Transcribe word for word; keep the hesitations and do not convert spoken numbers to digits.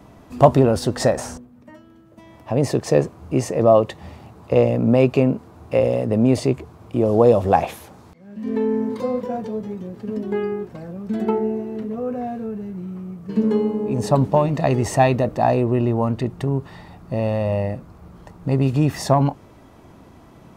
popular success. Having success is about uh, making uh, the music your way of life. In some point I decided that I really wanted to uh, maybe give some